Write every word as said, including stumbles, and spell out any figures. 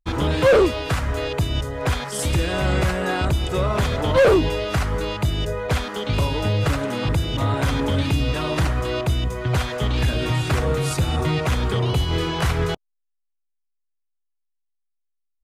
Staring at the wall. Open up my window. Head floats out the door.